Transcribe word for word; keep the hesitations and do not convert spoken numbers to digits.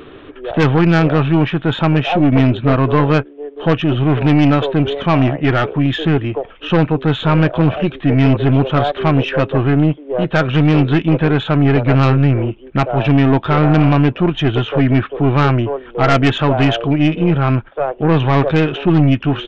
W tę wojnę angażują się te same siły międzynarodowe, choć z różnymi następstwami w Iraku i Syrii. Są to te same konflikty między mocarstwami światowymi i także między interesami regionalnymi. Na poziomie lokalnym mamy Turcję ze swoimi wpływami, Arabię Saudyjską i Iran oraz walkę sunnitów z